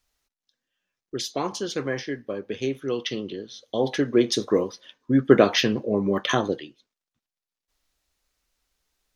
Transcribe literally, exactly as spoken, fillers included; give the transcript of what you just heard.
Responses are measured by behavioral changes, altered rates of growth, reproduction, or mortality.